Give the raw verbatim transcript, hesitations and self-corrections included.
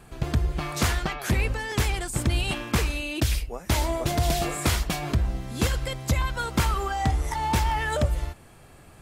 Trying to creep a little sneak peek. What? What? You could travel the world.